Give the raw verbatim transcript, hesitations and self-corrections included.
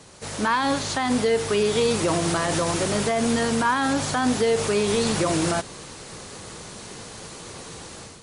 Machin de Quérillon, ma blonde Médène, machin de Quérillon.